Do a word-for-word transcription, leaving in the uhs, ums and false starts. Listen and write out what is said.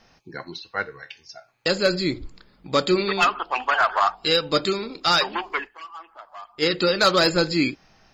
ga Mustapha da bakinsa. S S G batun an ka tambaya ba. Eh batun a domin bai san ansa ba. Eh to ina zuwa S S G